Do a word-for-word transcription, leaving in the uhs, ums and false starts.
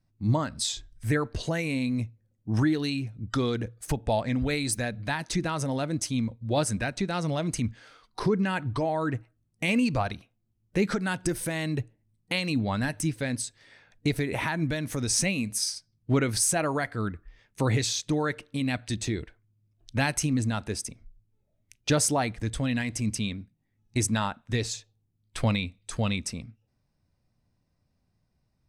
months, they're playing really good football in ways that that two thousand eleven team wasn't. That two thousand eleven team could not guard anybody. They could not defend anyone. That defense, if it hadn't been for the Saints, would have set a record for historic ineptitude. That team is not this team. Just like the twenty nineteen team is not this twenty twenty team.